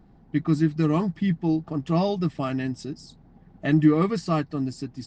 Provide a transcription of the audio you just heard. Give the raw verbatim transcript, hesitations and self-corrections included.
Because if the wrong people control the finances and do oversight on the city's